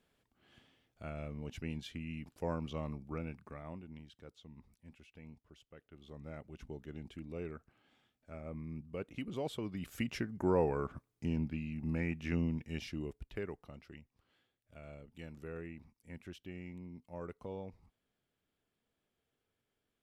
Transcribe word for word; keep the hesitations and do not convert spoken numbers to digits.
um, which means he farms on rented ground, and he's got some interesting perspectives on that, which we'll get into later. Um, but he was also the featured grower in the May-June issue of Potato Country. Uh, again, very interesting article.